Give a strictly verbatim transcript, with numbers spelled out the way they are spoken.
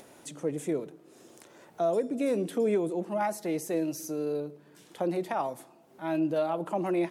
create field. Uh, we began to use OpenResty since uh, twenty twelve, and uh, our company